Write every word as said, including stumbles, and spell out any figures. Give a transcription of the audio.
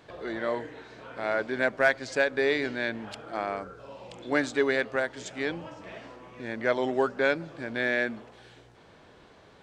You know, uh, didn't have practice that day, and then uh, Wednesday we had practice again and got a little work done, and then